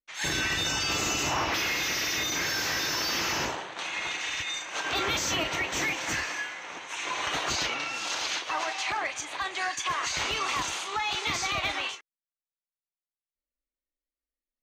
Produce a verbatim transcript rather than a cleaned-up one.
Initiate retreat! Our turret is under attack! You have slain an enemy!